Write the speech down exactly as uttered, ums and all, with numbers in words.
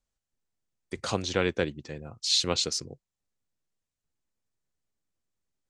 て感じられたりみたいなしました、その。